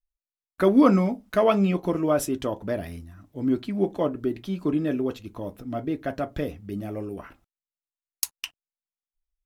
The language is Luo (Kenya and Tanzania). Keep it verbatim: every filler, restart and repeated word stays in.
Kawuono ka wang'iyo kor lwasi to ok ber ahinya, omiyo kiwuok ot bed kiikori ne luoch gi koth ma be kata pe be nyalo lwar.